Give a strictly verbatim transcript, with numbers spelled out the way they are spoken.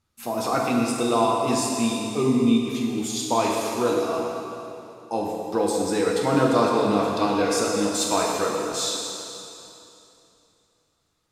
I think is the la- is the only, if you will, spy thriller of Brosnan's era. To my knowledge, Dies Well Enough and Dying Day are certainly not spy thrillers.